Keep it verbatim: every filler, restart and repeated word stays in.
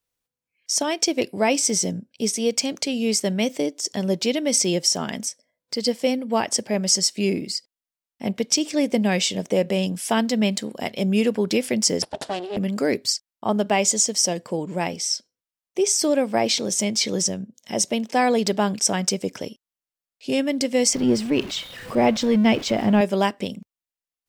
Scientific racism is the attempt to use the methods and legitimacy of science to defend white supremacist views, and particularly the notion of there being fundamental and immutable differences between human groups on the basis of so-called race. This sort of racial essentialism has been thoroughly debunked scientifically. Human diversity is rich, gradual in nature and overlapping.